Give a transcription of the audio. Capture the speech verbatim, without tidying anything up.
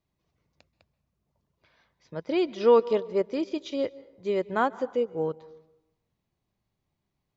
смотреть джокер две тысячи девятнадцатый год